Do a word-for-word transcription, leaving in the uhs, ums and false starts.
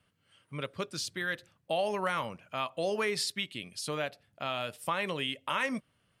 I'm going to put the Spirit all around, uh, always speaking, so that uh, finally I'm